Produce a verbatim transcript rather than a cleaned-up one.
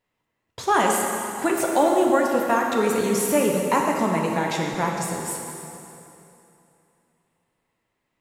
Plus, Quince only works with factories that use safe, ethical manufacturing practices.